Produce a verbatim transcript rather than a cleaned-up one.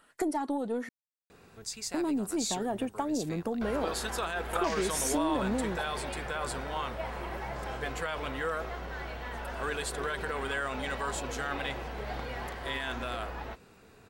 更加多的就是。那么你自己想想，就是当我们都没有特别新的内容。Been traveling Europe. I released a record over there on Universal Germany, and uh,